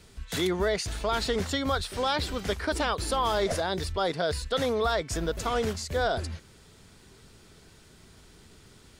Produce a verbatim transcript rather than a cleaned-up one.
She risked flashing too much flesh with the cut-out sides and displayed her stunning legs in the tiny skirt.